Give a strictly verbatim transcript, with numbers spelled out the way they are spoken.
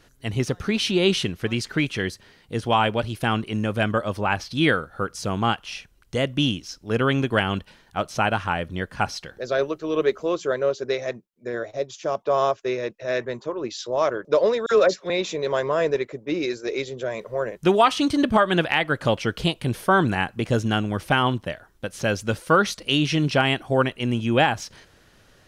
And his appreciation for these creatures is why what he found in November of last year hurt so much. Dead bees littering the ground outside a hive near Custer. As I looked a little bit closer, I noticed that they had their heads chopped off. They had, had been totally slaughtered. The only real explanation in my mind that it could be is the Asian giant hornet. The Washington Department of Agriculture can't confirm that because none were found there, but says the first Asian giant hornet in the U S